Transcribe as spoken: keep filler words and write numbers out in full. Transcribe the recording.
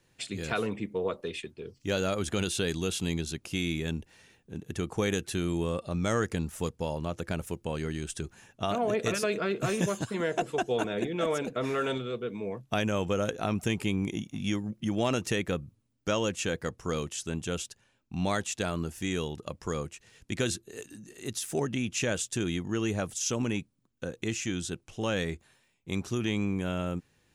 actually yes. telling people what they should do. Yeah, I was going to say listening is a key, and, and to equate it to uh, American football, not the kind of football you're used to. Uh, no, I, I, like, I, I watch the American football now. You know, and I'm learning a little bit more. I know, but I, I'm thinking you you want to take a Belichick approach than just march down the field approach, because it's four D chess too. You really have so many uh, issues at play, including uh,